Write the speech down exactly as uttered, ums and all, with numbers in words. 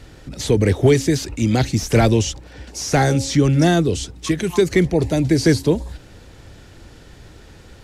sobre jueces y magistrados sancionados. Cheque usted qué importante es esto.